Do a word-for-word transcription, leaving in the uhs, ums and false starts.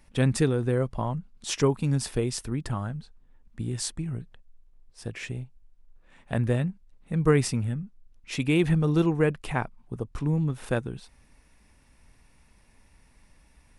Gentilla thereupon, stroking his face three times, "Be a spirit," said she, and then, embracing him, she gave him a little red cap with a plume of feathers.